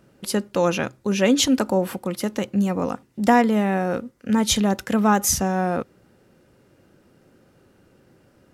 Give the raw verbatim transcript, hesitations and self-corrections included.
тоже. У женщин такого факультета не было. Далее начали открываться